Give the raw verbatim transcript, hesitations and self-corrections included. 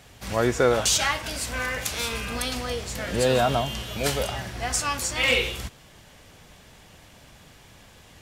Why you say that? Shaq is hurt and Dwayne Wade is hurt. Yeah, yeah, I know. Move it. That's what I'm saying.